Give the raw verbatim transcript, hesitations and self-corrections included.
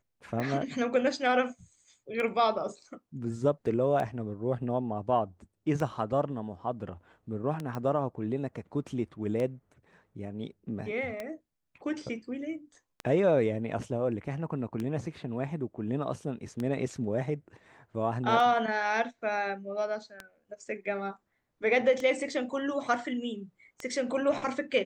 فاهمة؟ احنا ما كناش نعرف غير بعض اصلا. بالظبط، اللي هو احنا بنروح نقعد مع بعض. اذا حضرنا محاضرة بنروح نحضرها كلنا ككتلة ولاد. يعني ما ياه، كتلة ولاد. ايوه، يعني اصل هقول لك احنا كنا كلنا سيكشن واحد وكلنا اصلا اسمنا اسم واحد. فاحنا اه انا عارفة الموضوع ده عشان نفس الجامعة. بجد تلاقي السكشن كله حرف الميم، السكشن كله حرف الكاف.